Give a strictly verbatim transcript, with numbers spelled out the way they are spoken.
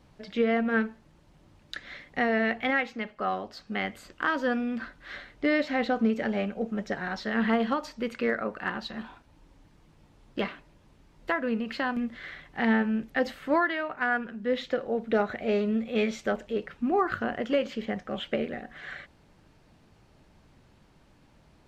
te jammen. Uh, en hij is snapcalled met azen. Dus hij zat niet alleen op met de azen. Hij had dit keer ook azen. Ja, daar doe je niks aan. Um, het voordeel aan busten op dag één is dat ik morgen het ladies event kan spelen.